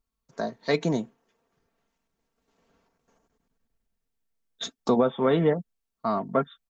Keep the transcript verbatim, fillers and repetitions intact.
है है कि नहीं? तो बस वही है। हाँ बस।